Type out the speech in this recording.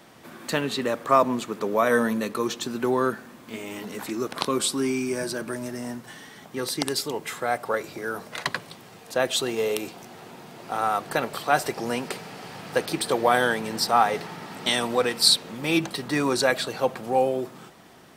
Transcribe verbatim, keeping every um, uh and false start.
tendency to have problems with the wiring that goes to the door, and if you look closely as I bring it in, you'll see this little track right here. It's actually a uh, kind of plastic link that keeps the wiring inside, and what it's made to do is actually help roll